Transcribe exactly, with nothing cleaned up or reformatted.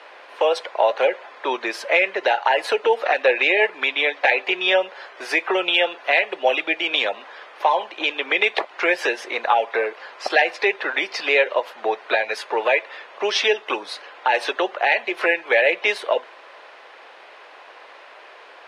First authored. To this end, the isotope and the rare mineral titanium, zirconium and molybdenum found in minute traces in outer sliced rich layer of both planets provide crucial clues. Isotope and different varieties of